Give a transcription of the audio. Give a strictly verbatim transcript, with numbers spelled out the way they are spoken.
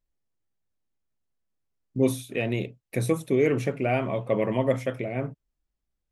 بص، يعني كسوفت وير بشكل عام او كبرمجه بشكل عام،